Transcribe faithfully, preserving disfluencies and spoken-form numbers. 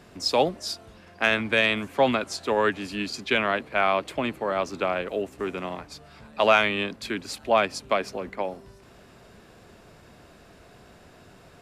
and salts. And then from that storage is used to generate power twenty-four hours a day, all through the night, allowing it to displace baseload coal.